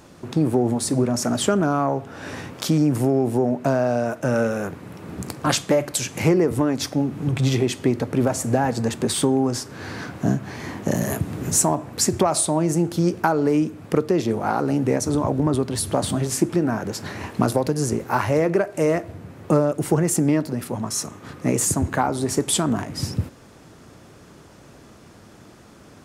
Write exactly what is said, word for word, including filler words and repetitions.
que envolvam segurança nacional, que envolvam uh, uh, aspectos relevantes com, no que diz respeito à privacidade das pessoas, né? Uh, são situações em que a lei protegeu. Há, além dessas, algumas outras situações disciplinadas. Mas, volto a dizer, a regra é uh, o fornecimento da informação, né? Esses são casos excepcionais.